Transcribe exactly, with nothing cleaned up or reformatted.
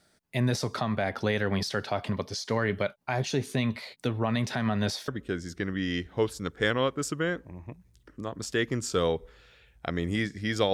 and this will come back later when we start talking about the story, but I actually think the running time on this... Because he's going to be hosting the panel at this event, mm-hmm. if I'm not mistaken. So, I mean, he's he's all